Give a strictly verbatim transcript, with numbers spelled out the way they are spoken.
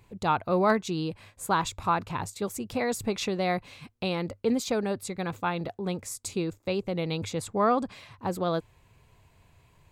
dot org slash podcast. You'll see Kara's picture there. And in the show notes, you're going to find links to Faith in an Anxious World, as well as